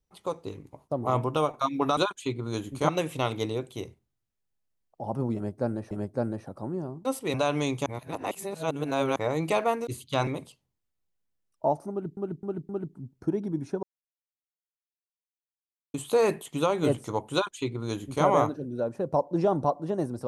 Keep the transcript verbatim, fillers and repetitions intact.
Antrikot değil bu. Ha, Tamam. burada bak, ben buradan güzel bir şey gibi gözüküyor. Tam bir final geliyor ki. Abi bu yemekler ne yemekler ne şaka mı ya? Nasıl bir Ender mi Hünkar? Herkesin sırada bir Nevra. Hünkar bende iskenmek. Altına böyle böyle böyle böyle püre gibi bir şey var. Üstte evet, güzel Et. gözüküyor. Bak güzel bir şey gibi gözüküyor Hünkar beğendi, ama. çok güzel bir şey. Patlıcan patlıcan ezmesi.